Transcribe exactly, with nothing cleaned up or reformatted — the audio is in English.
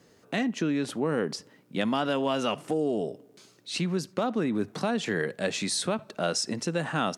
And Julia's words, "Your mother was a fool." She was bubbly with pleasure as she swept us into the house